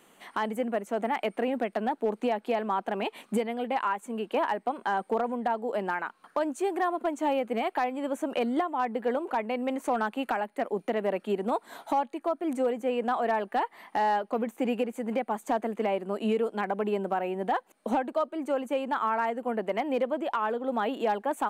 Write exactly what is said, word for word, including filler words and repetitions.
Antigen പരിശോധന എത്രയും പെട്ടെന്ന് പൂർത്തിയാക്കിയാൽ മാത്രമേ ജനങ്ങളുടെ ആശങ്കയ്ക്ക് അല്പം കുറവുണ്ടാകൂ എന്നാണ്. ഒഞ്ചിയം ഗ്രാമപഞ്ചായത്തിന് കഴിഞ്ഞ ദിവസം എല്ലാ വാർഡുകളും കണ്ടെയ്ൻമെന്റ് സോണാക്കി കളക്ടർ ഉത്തരവിറക്കിയിരുന്നു. ഹോർട്ടികോപ്പിൽ ജോലി ചെയ്യുന്ന ഒരാൾക്ക് കോവിഡ് സ്ഥിരീകരിച്ചതിന്റെ പശ്ചാത്തലത്തിലായിരുന്നു ഈ ഒരു നടപടി എന്ന് പറയുന്നത്. ഹോർട്ടികോപ്പിൽ ജോലി ചെയ്യുന്ന ആളായതുകൊണ്ട് തന്നെ നിരവധി ആളുകളുമായി ഇയാൾക്ക്